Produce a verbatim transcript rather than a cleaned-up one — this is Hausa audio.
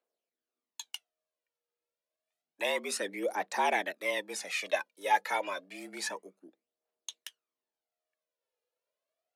Ɗaya bisa biyu a tara da ɗaya bisa shida ya kama biyu bisa uku.